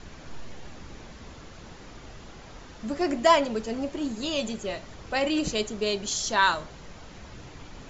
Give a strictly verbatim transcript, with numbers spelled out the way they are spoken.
Вы когда-нибудь он не приедете, Париж, я тебе обещал.